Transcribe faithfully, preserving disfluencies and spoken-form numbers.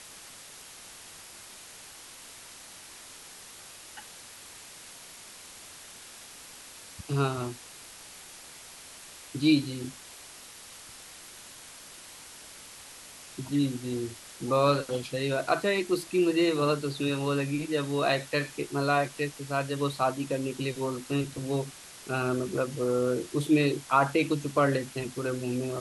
हाँ हाँ। जी जी। जी जी। बहुत सही बात। अच्छा, एक उसकी मुझे बहुत उसमें वो लगी, जब वो एक्टर के मतलब एक्ट्रेस के साथ जब वो शादी करने के लिए बोलते हैं, तो वो अ, मतलब अ, उसमें आटे को चुपड़ लेते हैं पूरे मुंह में,